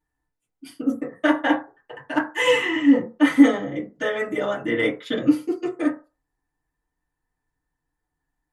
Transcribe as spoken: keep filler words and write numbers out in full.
Te vendió One Direction.